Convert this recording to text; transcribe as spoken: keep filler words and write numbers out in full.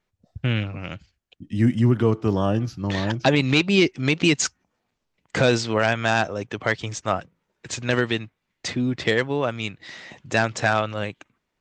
Hmm. You you would go with the lines, no lines? I mean, maybe maybe it's because where I'm at, like the parking's not. It's never been too terrible. I mean, downtown, like